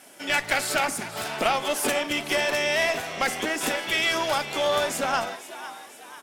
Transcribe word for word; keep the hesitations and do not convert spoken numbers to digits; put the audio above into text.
Minha cachaça pra você me querer, mas percebi uma coisa.